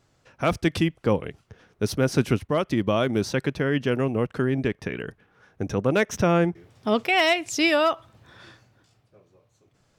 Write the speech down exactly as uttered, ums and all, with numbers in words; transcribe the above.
Have to keep going. This message was brought to you by Miz Secretary General North Korean Dictator. Until the next time. Okay, see you.